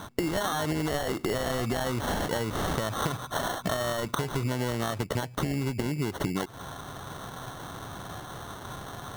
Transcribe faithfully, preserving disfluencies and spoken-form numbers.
Yeah, I mean, uh, uh, guys, uh, uh, Chris is not going to connect to the dangerous people.